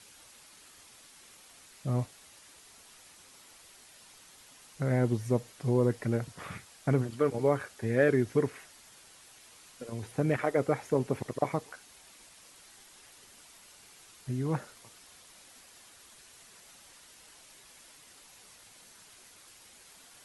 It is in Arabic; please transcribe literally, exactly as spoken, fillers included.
اه. ايه بالظبط، هو ده الكلام. انا بالنسبه لي الموضوع اختياري صرف. لو مستني حاجه تحصل تفرحك. ايوه.